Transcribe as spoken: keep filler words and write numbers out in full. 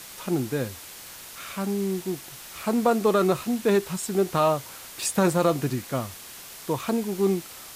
타는데 한국 한반도라는 한 배에 탔으면 다 비슷한 사람들이니까 또 한국은